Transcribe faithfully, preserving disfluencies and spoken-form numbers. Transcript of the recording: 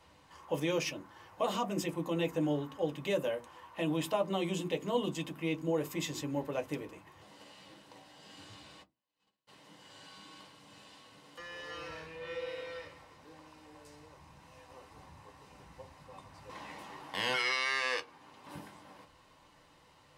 of the ocean. What happens if we connect them all, all together and we start now using technology to create more efficiency, more productivity?